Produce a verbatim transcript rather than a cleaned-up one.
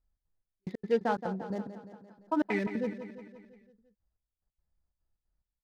就像等等等等，后面人们就